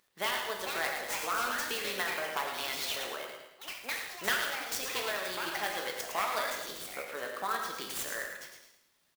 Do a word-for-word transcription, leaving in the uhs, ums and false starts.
That was a breakfast long to be remembered by Anne Sherwood. Not particularly because of its quality, but for the quantity served.